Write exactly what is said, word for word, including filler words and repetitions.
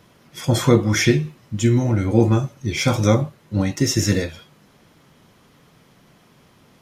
François Boucher, Dumont le Romain et Chardin ont été ses élèves.